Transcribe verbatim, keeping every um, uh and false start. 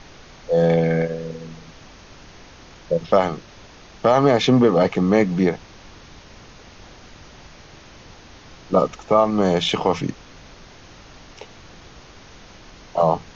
آه، فهمي. فهمي عشان بيبقى كمية كبيرة. لا، كنت عم الشيخ وفيق. اه.